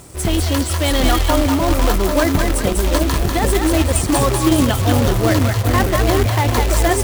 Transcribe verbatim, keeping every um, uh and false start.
Spanning a whole month of the work to take, designate a small team to own the work, have the impact accessible.